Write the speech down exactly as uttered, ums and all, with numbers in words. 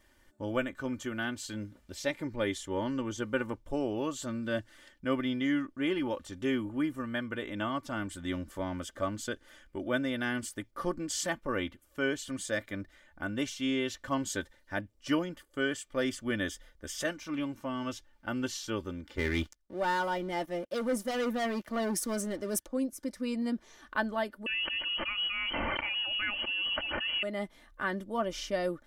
Well, when it come to announcing the second place one, there was a bit of a pause and uh, nobody knew really what to do. We've remembered it in our times of the Young Farmers concert, but when they announced they couldn't separate first from second, and this year's concert had joint first place winners, the Central Young Farmers and the Southern Kirry. Well, I never. It was very, very close, wasn't it? There was points between them, and like... winner, and what a show.